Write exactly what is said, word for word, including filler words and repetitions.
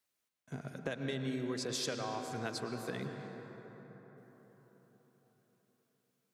uh, that menu where it says shut off and that sort of thing.